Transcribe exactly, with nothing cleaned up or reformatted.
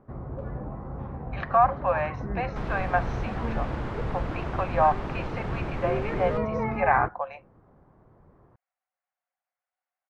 Il corpo è spesso e massiccio, con piccoli occhi seguiti da evidenti spiracoli.